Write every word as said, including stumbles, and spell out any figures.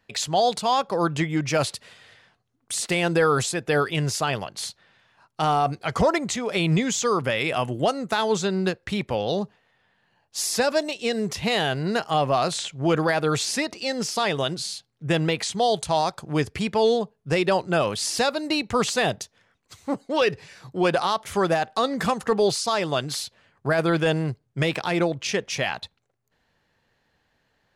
small talk, or do you just stand there or sit there in silence? Um, according to a new survey of one thousand people, seven in ten of us would rather sit in silence than make small talk with people they don't know. seventy percent would would opt for that uncomfortable silence rather than make idle chit-chat.